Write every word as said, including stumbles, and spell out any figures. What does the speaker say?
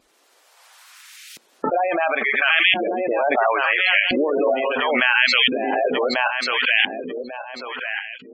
But I am having a good time. I am having a good time. I was like, Matt, I'm so bad. Matt, I'm so bad. Matt, I'm so bad.